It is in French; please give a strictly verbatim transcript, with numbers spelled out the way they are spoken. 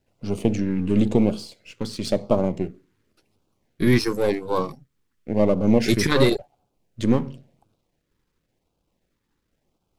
Je fais du, de l'e-commerce. Je sais pas si ça te parle un peu. Oui, je vois, je vois. Voilà, ben moi je Et fais tu as ça. des, Dis-moi.